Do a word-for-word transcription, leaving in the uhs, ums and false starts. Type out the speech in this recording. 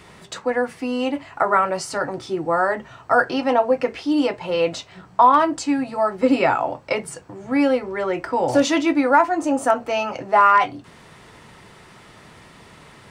Twitter feed around a certain keyword, or even a Wikipedia page onto your video. It's really, really cool. So should you be referencing something that